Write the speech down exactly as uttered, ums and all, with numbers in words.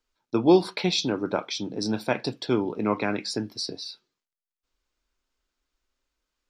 The Wolff-Kishner reduction is an effective tool in organic synthesis.